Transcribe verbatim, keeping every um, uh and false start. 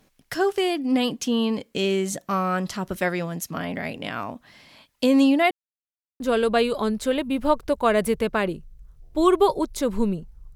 COVID nineteen is on top of everyone's mind right now. In the United জলবায়ু অঞ্চলে বিভক্ত করা যেতে পারে। পূর্ব উচ্চভূমি